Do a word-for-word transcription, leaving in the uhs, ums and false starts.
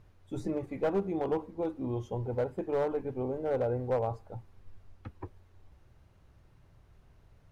Su significado etimológico es dudoso, aunque parece probable que provenga de la lengua vasca.